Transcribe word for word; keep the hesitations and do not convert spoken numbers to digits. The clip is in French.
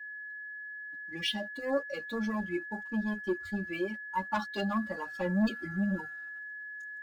Le château est aujourd'hui propriété privée appartenant à la famille Luneau.